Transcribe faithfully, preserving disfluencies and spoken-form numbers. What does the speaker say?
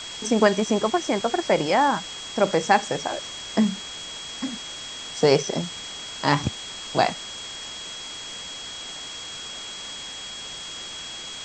cincuenta y cinco por ciento prefería tropezarse, ¿sabes? Sí, sí. Ah, bueno.